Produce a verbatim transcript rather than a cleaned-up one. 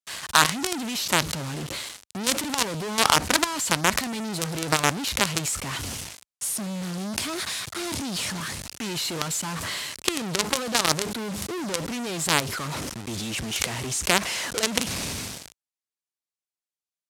A hneď vyštartovali. Netrvalo dlho a prvá sa na kameni zohrievala myška Hryska. Som malinká a rýchla, píšila sa. Kým dopovedala vetu, bol pri nej Zajko. Vidíš, myška Hryska, len pri...